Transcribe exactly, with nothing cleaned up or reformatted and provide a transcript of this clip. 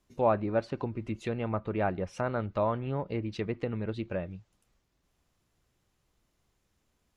Partecipò a diverse competizioni amatoriali a San Antonio e ricevette numerosi premi.